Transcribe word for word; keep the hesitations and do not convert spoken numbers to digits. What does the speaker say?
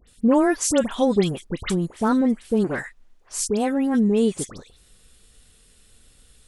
Nora stood holding it between thumb and finger, staring amazedly.